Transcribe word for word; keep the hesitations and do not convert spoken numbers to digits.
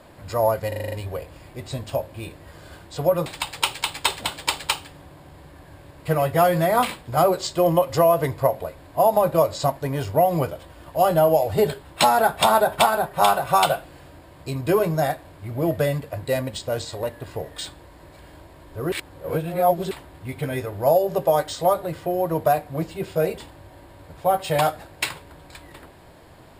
drive anywhere. It's in top gear. So what? Can I go now? No, it's still not driving properly. Oh my God, something is wrong with it. I know, I'll hit it harder, harder, harder, harder, harder. In doing that, you will bend and damage those selector forks. There is, you can either roll the bike slightly forward or back with your feet, the clutch out,